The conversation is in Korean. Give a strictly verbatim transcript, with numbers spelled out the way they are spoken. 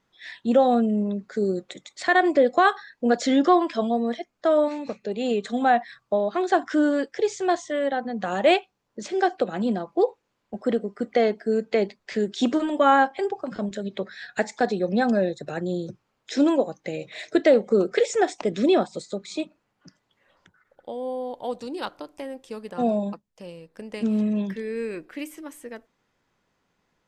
이런 그 저 저 사람들과 뭔가 즐거운 경험을 했던 것들이 정말 어 항상 그 크리스마스라는 날에 생각도 많이 나고 어 그리고 그때 그때 그 기분과 행복한 감정이 또 아직까지 영향을 이제 많이 주는 것 같아. 그때 그 크리스마스 때 눈이 왔었어, 혹시? 어, 어, 눈이 왔던 때는 기억이 나는 것 어. 같아. 근데 음. 그 크리스마스가